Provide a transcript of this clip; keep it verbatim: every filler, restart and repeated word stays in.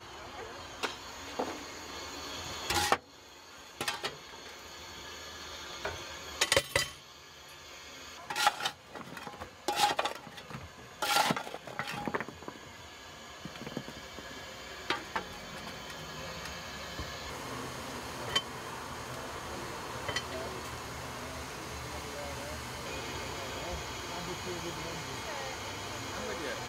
Apa dia?